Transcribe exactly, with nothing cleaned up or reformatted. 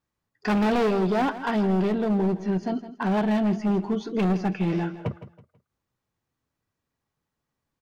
Kameleoia hain geldo mugitzen zen adarrean ezin ikus genezakeela.